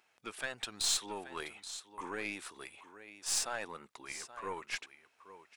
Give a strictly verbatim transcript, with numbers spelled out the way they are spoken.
The phantom slowly, gravely, silently approached.